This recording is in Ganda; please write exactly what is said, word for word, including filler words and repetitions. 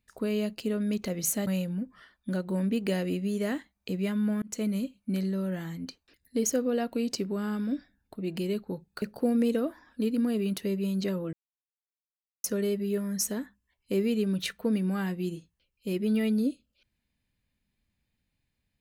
kweya kilomita bisatu mu emu nga gombi ga bibira ebya Montene ne Lowland. Lisobola kuyitibwamu ku bigere kwokka. Ekkuumiro lirimu ebintu eby'enjawulo. Ebisolo ebiyonsa ebiri mu kikumi mu abiri, ebinyonyi